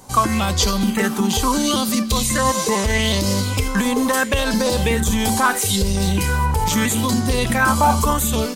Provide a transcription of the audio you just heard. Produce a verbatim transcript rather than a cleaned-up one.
Comme ma chum qui est toujours envie posséder l'une des belles bébés du quartier. Juste pour me décaper console.